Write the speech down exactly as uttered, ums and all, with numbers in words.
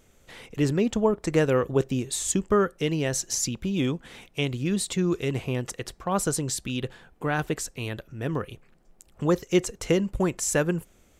It is made to work together with the Super N E S C P U and used to enhance its processing speed, graphics, and memory. With its ten point seven